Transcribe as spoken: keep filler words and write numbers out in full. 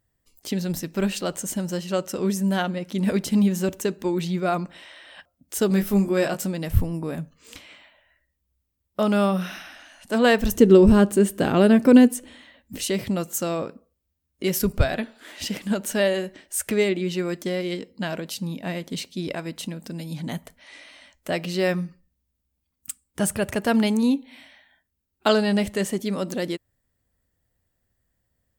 čím jsem si prošla, co jsem zažila, co už znám, jaký naučený vzorce používám, co mi funguje a co mi nefunguje. Ono, tohle je prostě dlouhá cesta, ale nakonec všechno, co je super, všechno, co je skvělý v životě, je náročný a je těžký a většinou to není hned. Takže ta zkratka tam není, ale nenechte se tím odradit.